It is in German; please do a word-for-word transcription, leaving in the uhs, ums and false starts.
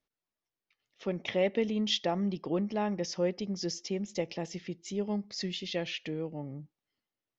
Von Kraepelin stammen die Grundlagen des heutigen Systems der Klassifizierung psychischer Störungen.